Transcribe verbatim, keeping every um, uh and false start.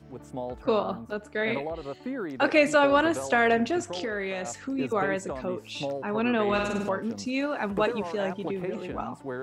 with small terms. Cool, that's great. And a lot of the theory okay, so I want to start. I'm just curious who you are as a coach. I want to know what's important to you and what you feel like you do really well.